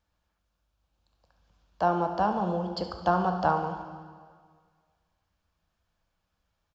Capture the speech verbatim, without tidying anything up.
тама тама мультик тама тама